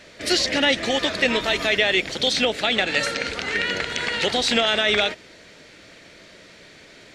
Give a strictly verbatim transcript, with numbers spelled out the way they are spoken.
ふつしかない高得点の大会であり、今年のファイナルです。今年の穴井は